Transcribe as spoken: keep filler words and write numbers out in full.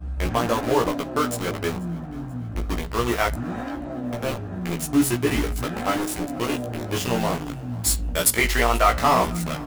and find out more about the perks we have available, including early access and exclusive videos like behind-the-scenes footage and additional monitoring. That's patreon dot com slash